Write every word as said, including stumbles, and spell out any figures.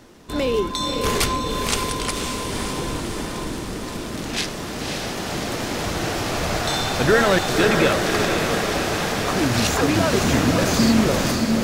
Me. Adrenaline, good to go.